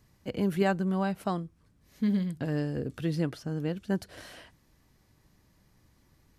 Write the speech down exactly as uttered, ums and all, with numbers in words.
enviado do meu iPhone. uh, por exemplo, estás a ver? Portanto,